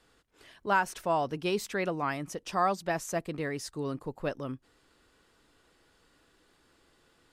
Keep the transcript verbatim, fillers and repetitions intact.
Last fall, the Gay Straight Alliance at Charles Best Secondary School in Coquitlam